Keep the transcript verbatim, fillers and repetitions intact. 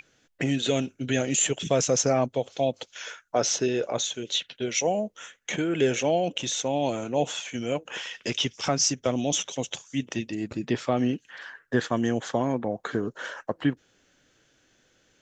une zone ou bien une surface assez importante à, ces- à ce type de gens que les gens qui sont euh, non-fumeurs et qui principalement se construisent des, des, des, des familles, des familles enfin. Donc, euh, la plus